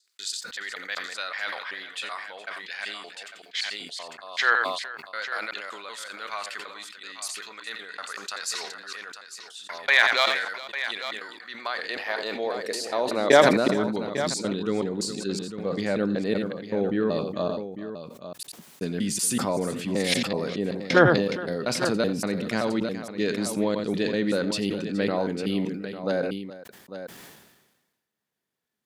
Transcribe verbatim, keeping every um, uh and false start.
Sure, sure. I know cool love and middle hospital we supplement in some type of yeah, you know, you know, we might have more like a thousand hours. Yeah, that's what we're doing. We had an interval bureau of then if you see call one of you call it, you know. Sure. That's so that's kind of how we get this one maybe that team didn't make all the team and that.